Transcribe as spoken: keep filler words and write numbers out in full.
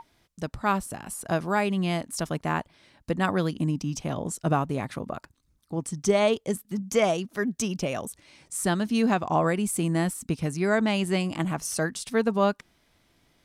the process of writing it, stuff like that, but not really any details about the actual book. Well, today is the day for details. Some of you have already seen this because you're amazing and have searched for the book.